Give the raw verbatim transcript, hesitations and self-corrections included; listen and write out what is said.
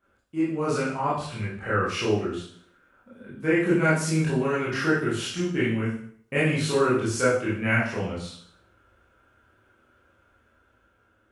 It was an obstinate pair of shoulders. They could not seem to learn the trick of stooping with any sort of deceptive naturalness.